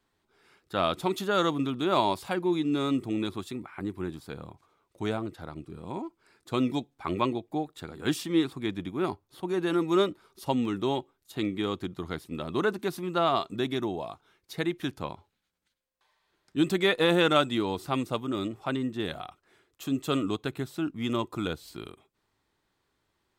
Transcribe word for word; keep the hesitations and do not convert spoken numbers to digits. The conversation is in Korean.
자, 청취자 여러분들도요. 살고 있는 동네 소식 많이 보내주세요. 고향 자랑도요. 전국 방방곡곡 제가 열심히 소개해드리고요. 소개되는 분은 선물도 챙겨드리도록 하겠습니다. 노래 듣겠습니다. 네개로와 체리필터. 윤택의 에헤 라디오 삼, 사 부는 환인제약, 춘천 롯데캐슬 위너클래스,